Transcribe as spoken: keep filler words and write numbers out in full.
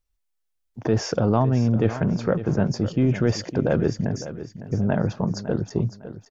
This alarming indifference represents a huge risk to their business, given their responsibility.